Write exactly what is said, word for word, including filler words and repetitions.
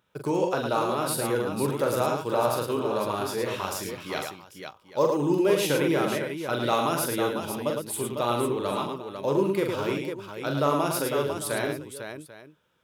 کو علامہ سید مرتضیٰ خلاصۃ العلماء سے حاصل کیا اور علوم شرعیہ میں علامہ سید محمد سلطان العلماء اور ان کے بھائی علامہ سید حسین